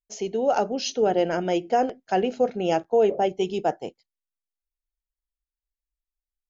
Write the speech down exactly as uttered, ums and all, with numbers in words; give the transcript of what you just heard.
irabazi du abuztuaren hamaikan Kaliforniako epaitegi batek.